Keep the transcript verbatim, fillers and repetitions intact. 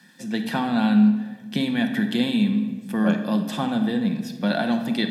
they count on game after game for right. a ton of innings, but I don't think it